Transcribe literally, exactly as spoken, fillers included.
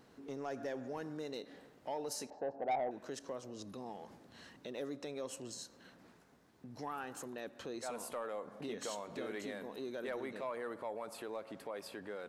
In like that one minute, all the success that I had with Crisscross was gone, and everything else was grind from that place. Got to start out, keep yes, going, do it again. Yeah, we again. call here, we call once you're lucky, twice you're good.